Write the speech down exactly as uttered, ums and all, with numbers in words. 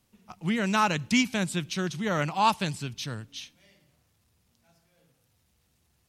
We are not a defensive church. We are an offensive church.